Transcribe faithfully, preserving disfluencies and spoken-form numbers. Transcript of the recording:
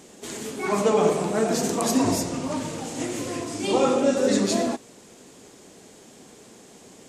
واحدة واحدة هذا شي تفاصيل